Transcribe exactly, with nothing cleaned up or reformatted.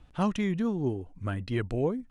How do you do, my dear boy?